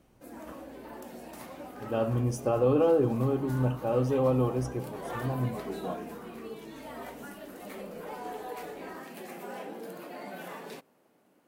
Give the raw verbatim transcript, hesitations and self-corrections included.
Es la administradora de uno de los mercados de valores que funcionan en Uruguay.